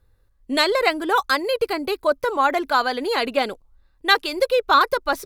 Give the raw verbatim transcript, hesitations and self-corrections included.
నల్ల రంగులో అన్నిటికంటే కొత్త మోడల్ కావాలని అడిగాను. నాకెందుకీ పాత పసుపు